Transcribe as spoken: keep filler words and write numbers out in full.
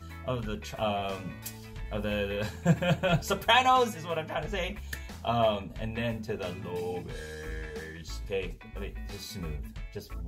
of the um, of the, the sopranos is what I'm trying to say, um, and then to the lowers. Okay, wait, just smooth, just